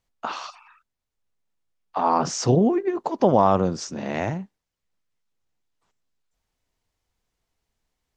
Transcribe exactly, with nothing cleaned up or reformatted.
ああー、そういうこともあるんですね。